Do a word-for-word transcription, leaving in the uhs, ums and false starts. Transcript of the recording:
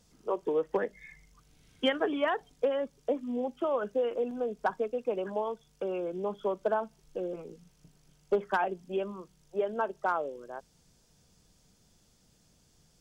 no tuve fue. Y en realidad es, es mucho ese el mensaje que queremos eh, nosotras eh, dejar bien, bien marcado, ¿verdad?